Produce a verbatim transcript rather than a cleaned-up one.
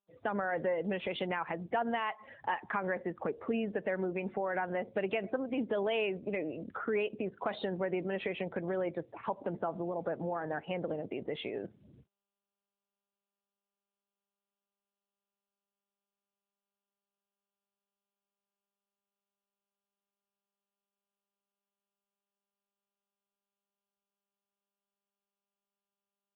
summer. The administration now has done that. Uh, Congress is quite pleased that they're moving forward on this. But again, some of these delays, you know, create these questions where the administration could really just help themselves a little bit more in their handling of these issues.